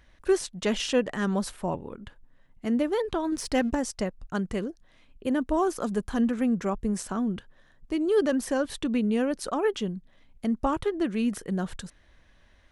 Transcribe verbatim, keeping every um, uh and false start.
Chris gestured Amos forward, and they went on step by step until, in a pause of the thundering dropping sound, they knew themselves to be near its origin and parted the reeds enough to